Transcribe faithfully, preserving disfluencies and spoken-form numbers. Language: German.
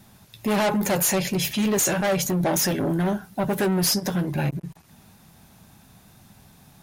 Wir haben tatsächlich vieles erreicht in Barcelona, aber wir müssen dranbleiben.